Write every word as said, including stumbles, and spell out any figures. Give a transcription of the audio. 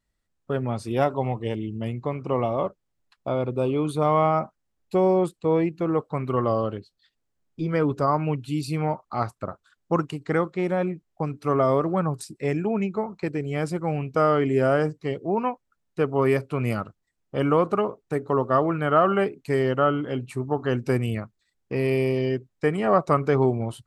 pues me hacía como que el main controlador. La verdad, yo usaba todos, toditos los controladores y me gustaba muchísimo Astra, porque creo que era el controlador, bueno, sí, el único que tenía ese conjunto de habilidades que uno te podía stunear, el otro te colocaba vulnerable, que era el, el chupo que él tenía. Eh, tenía bastantes humos.